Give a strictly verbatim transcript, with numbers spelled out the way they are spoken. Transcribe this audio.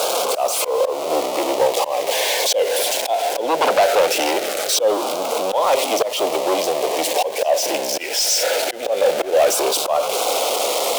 us for a really, really long time. So uh, a little bit of background here. So Mike is actually the reason that this podcast exists. People might not realise this, but